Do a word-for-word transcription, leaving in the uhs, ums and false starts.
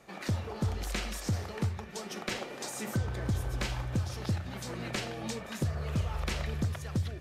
Dans mon esprit serait dans le bois du pont. C'est faux,